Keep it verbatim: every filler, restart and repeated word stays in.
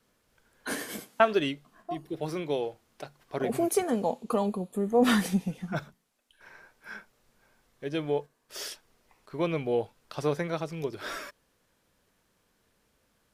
사람들이 입, 입고 벗은 거 딱 바로 어, 입는 거. 훔치는 거 그런 거 불법 아니에요? 이제 뭐 그거는 뭐 가서 생각하는 거죠.